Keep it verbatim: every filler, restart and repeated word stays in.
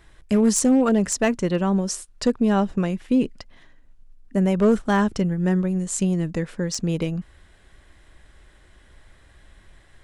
It was so unexpected it almost took me off my feet. Then they both laughed in remembering the scene of their first meeting.